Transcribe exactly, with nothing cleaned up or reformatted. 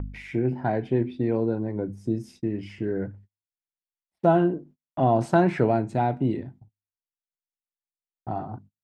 十台 G P U 的那个机器是三呃三十万加币啊。